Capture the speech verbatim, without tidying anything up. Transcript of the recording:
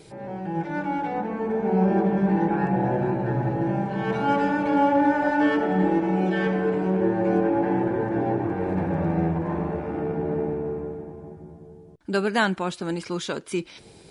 Dobar dan, poštovani slušaoci.